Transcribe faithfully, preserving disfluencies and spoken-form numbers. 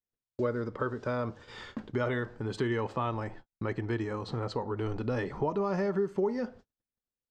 weather, the perfect time to be out here in the studio finally making videos, and that's what we're doing today. What do I have here for you?